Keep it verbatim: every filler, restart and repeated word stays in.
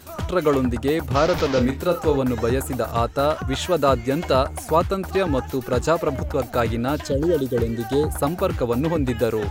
ರಾಷ್ಟ್ರಗಳೊಂದಿಗೆ ಭಾರತದ ಮಿತ್ರತ್ವವನ್ನು ಬಯಸಿದ ಆತ ವಿಶ್ವದಾದ್ಯಂತ ಸ್ವಾತಂತ್ರ್ಯ ಮತ್ತು ಪ್ರಜಾಪ್ರಭುತ್ವಕ್ಕಾಗಿನ ಚಳುವಳಿಗಳೊಂದಿಗೆ ಸಂಪರ್ಕವನ್ನು ಹೊಂದಿದ್ದರು.